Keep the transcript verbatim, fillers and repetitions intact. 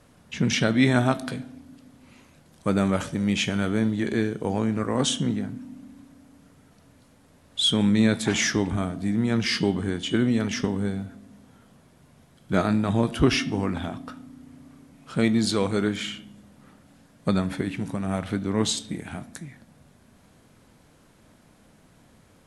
چون شبیه حقه. آدم وقتی میشنوه میگه آقا این راست میگن. سمیت شبهه، دید میگن شبهه. چرا میگن شبهه؟ لانها تشبه الحق. خیلی ظاهرش آدم فکر میکنه حرف درستیه، حقیه.